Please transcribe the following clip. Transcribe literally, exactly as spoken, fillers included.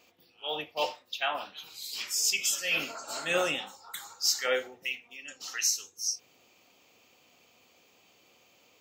Lollipop challenge. sixteen million Scoville heat unit crystals.